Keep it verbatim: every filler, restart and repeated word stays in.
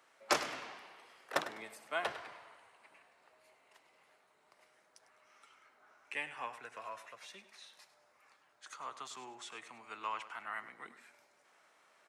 Against the back. Again, half leather, half cloth seats. This car does also come with a large panoramic roof.